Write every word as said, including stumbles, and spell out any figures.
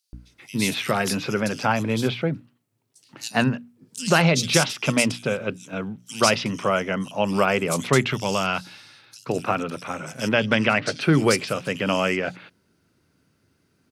in the Australian sort of entertainment industry. And they had just commenced a, a, a racing program on radio, on three R R R, called Punter to Punter. And they'd been going for two weeks, I think, and I uh,